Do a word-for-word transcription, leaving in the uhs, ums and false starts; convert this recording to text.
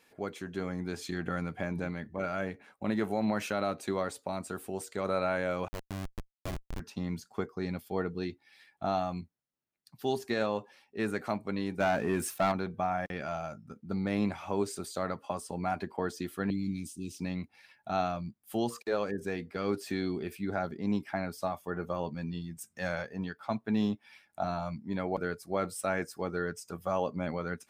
what you're doing this year during the pandemic. But I want to give one more shout out to our sponsor, full scale dot io, teams quickly and affordably. Um, Fullscale is a company that is founded by uh, the, the main host of Startup Hustle, Matt DeCourcy. For anyone who's listening, um, Fullscale is a go-to if you have any kind of software development needs uh, in your company. Um, you know, whether it's websites, whether it's development, whether it's